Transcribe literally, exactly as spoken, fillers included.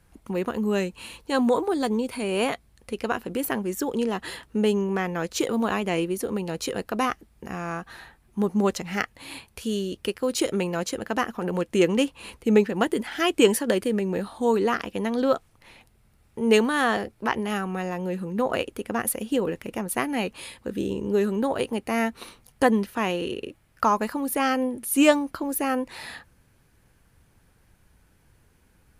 với mọi người. Nhưng mà mỗi một lần như thế thì các bạn phải biết rằng ví dụ như là mình mà nói chuyện với một ai đấy, ví dụ mình nói chuyện với các bạn à, một một chẳng hạn, thì cái câu chuyện mình nói chuyện với các bạn khoảng được một tiếng đi, thì mình phải mất đến hai tiếng sau đấy thì mình mới hồi lại cái năng lượng. Nếu mà bạn nào mà là người hướng nội ấy, thì các bạn sẽ hiểu được cái cảm giác này. Bởi vì người hướng nội ấy, người ta cần phải có cái không gian riêng, không gian